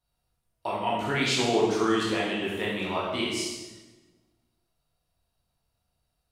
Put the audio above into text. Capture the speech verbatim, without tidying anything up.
I'm, I'm pretty sure Drew's going to defend me like this.